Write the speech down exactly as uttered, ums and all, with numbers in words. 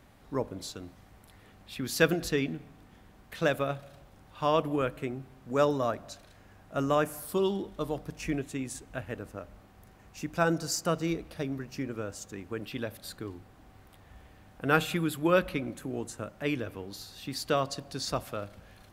Robinson. She was seventeen, clever, hard-working, well-liked, a life full of opportunities ahead of her. She planned to study at Cambridge University when she left school. And as she was working towards her A-levels, she started to suffer